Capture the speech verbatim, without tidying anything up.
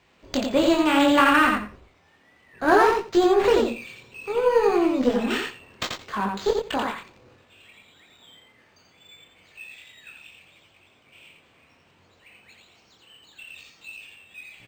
เก็บได้ยังไงล่ะเออจริงสิอืมเดี๋ยวนะขอคิดก่อน